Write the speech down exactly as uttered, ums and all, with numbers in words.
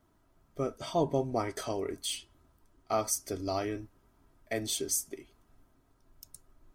"But how about my courage?" asked the Lion, anxiously.